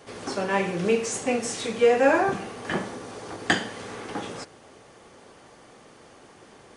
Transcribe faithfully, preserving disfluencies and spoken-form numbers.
So now you mix things together.